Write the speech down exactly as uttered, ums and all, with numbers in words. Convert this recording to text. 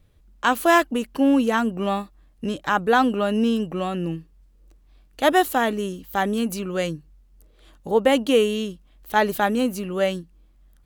Afue akpiku yanglon ni ablanglon ni glonu. Kebe fali famien dilueng. Robegei fali famien dilueng.